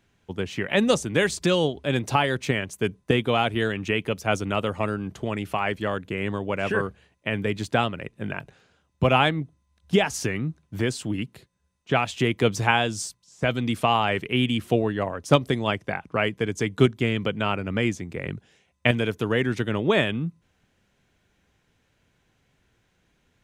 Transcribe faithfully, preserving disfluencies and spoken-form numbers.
this year. And listen, there's still an entire chance that they go out here and Jacobs has another one hundred twenty-five yard game or whatever, sure. and they just dominate in that. But I'm guessing this week Josh Jacobs has seventy-five, eighty-four yards, something like that, right? That it's a good game but not an amazing game. And that if the Raiders are going to win,